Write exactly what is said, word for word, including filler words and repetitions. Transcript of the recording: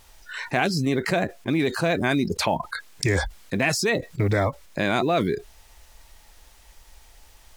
Hey, I just need a cut. I need a cut and I need to talk. Yeah. And that's it. No doubt. And I love it.